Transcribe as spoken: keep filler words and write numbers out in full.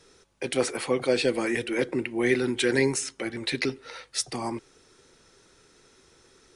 Etwas erfolgreicher war ihr Duett mit Waylon Jennings bei dem Titel "Storm".